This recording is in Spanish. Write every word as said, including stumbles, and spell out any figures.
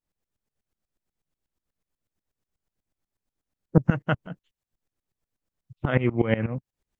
Ay, bueno.